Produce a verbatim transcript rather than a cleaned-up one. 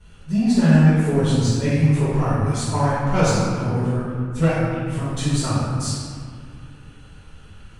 These dynamic forces making for progress are at present, however, threatened from two sides.